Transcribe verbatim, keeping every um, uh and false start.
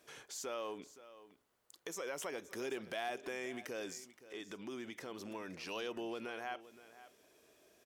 So it's like that's like a good and bad thing because it, the movie becomes more enjoyable when that happens.